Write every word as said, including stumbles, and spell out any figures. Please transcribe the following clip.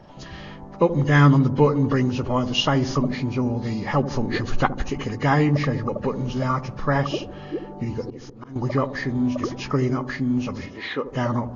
Up and down on the button brings up either save functions or the help function for that particular game, shows you what buttons they are to press. You've got different language options, different screen options, obviously the shutdown option.